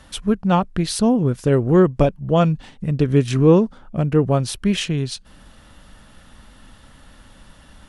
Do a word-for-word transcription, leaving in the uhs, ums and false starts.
This would not be so if there were but one individual under one species.